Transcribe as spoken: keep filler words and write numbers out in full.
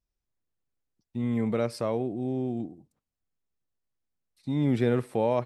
Sim, o braçal, o... Sim, o gênero forte.